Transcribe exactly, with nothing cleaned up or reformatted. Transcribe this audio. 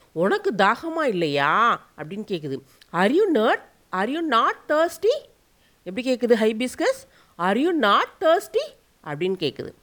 உனக்கு தாகமா இல்லையா அப்படின்னு கேட்குது. Are you not are you not thirsty? எப்படி கேட்குது hibiscus? Are you not thirsty அப்படின்னு கேட்குது.